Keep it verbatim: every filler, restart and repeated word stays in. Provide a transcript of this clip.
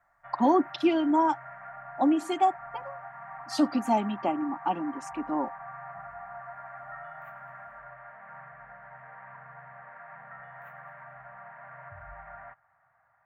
高級なお店だったら、食材みたいにもあるんですけど、